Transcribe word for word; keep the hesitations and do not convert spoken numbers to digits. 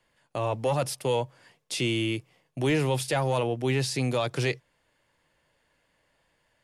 uh, bohatstvo, či budeš vo vzťahu, alebo budeš single, akože